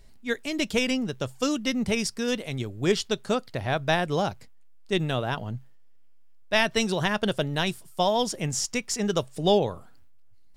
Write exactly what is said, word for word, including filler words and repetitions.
you're indicating that the food didn't taste good and you wish the cook to have bad luck. Didn't know that one. Bad things will happen if a knife falls and sticks into the floor.